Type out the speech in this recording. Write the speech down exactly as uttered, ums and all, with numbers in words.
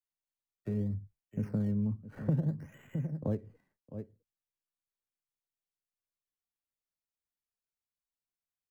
Sí, eso mismo. Hoy, hoy,